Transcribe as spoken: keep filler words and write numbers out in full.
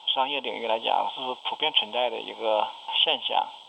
商业领域来讲是普遍存在的一个现象。